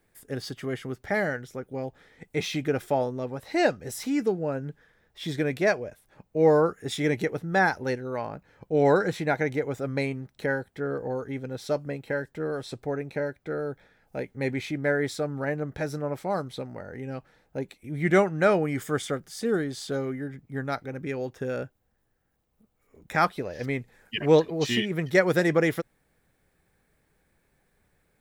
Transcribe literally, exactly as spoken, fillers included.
in a situation with Perrin. It's like, well, is she going to fall in love with him? Is he the one she's going to get with? Or is she going to get with Mat later on? Or is she not going to get with a main character or even a sub-main character or a supporting character? Like maybe she marries some random peasant on a farm somewhere, you know, like you don't know when you first start the series. So you're, you're not going to be able to calculate. I mean, yeah, will, will she, she even get with anybody for